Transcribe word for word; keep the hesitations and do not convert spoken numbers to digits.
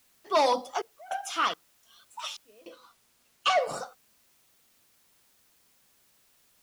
bod yn gwrtais, felly ewch